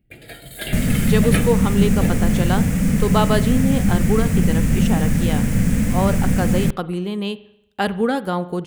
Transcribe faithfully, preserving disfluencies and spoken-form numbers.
جب اس کو حملے کا پتہ چلا تو بابا جی نے اربوڑہ کی طرف اشارہ کیا اور اکا زئی قبیلے نے اربوڑہ گاؤں کو